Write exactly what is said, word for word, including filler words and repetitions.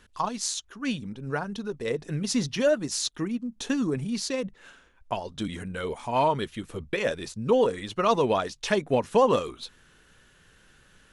I screamed and ran to the bed, and Missus Jervis screamed too, and he said, "I'll do you no harm if you forbear this noise, but otherwise take what follows."